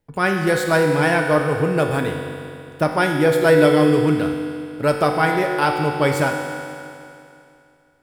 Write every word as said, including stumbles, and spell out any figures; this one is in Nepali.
तपाईँ यसलाई माया गर्नुहुन्न भने तपाईँ यसलाई लगाउनुहुन्न र तपाईँले आफ्नो पैसा